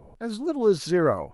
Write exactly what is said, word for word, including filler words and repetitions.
as little as zero.